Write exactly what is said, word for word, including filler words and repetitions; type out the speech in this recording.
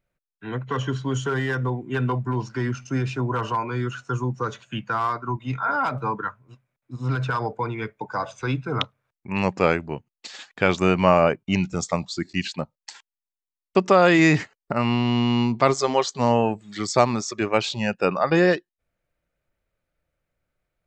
No, ktoś usłyszy jedną, jedną bluzgę, już czuje się urażony, już chce rzucać kwita, a drugi, a dobra, zleciało po nim jak po kaczce i tyle. No tak, bo każdy ma inny ten stan psychiczny. Tutaj um, bardzo mocno wrzucamy sobie właśnie ten, ale